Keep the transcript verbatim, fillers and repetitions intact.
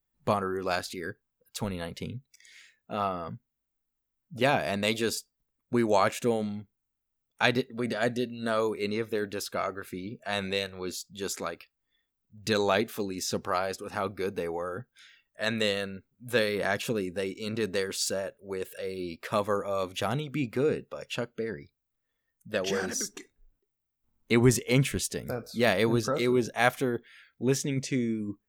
Bonnaroo last year, twenty nineteen. Um, yeah, and they just we watched them. I did we I didn't know any of their discography, and then was just like delightfully surprised with how good they were. And then they actually they ended their set with a cover of Johnny B. Good by Chuck Berry. That Johnny was B- it was interesting. That's yeah, it was impressive. It was after listening to